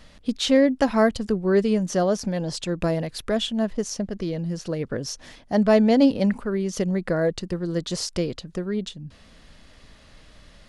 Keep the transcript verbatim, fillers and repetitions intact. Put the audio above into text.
He cheered the heart of the worthy and zealous minister by an expression of his sympathy in his labours, and by many inquiries in regard to the religious state of the region.